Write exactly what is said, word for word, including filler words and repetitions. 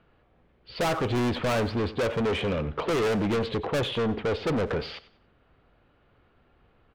Socrates finds this definition unclear and begins to question Thrasymachus.